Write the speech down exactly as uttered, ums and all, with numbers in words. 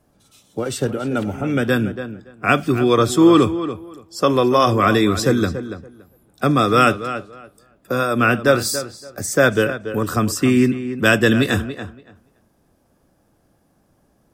وأشهد أن محمدا عبده ورسوله صلى الله عليه وسلم. أما بعد، فمع الدرس السابع والخمسين بعد المئة